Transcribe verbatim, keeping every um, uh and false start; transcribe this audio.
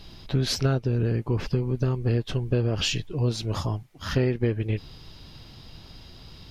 دوست نداره. گفته بودم بهتون ببخشید. عذر میخوام. خیر ببینید.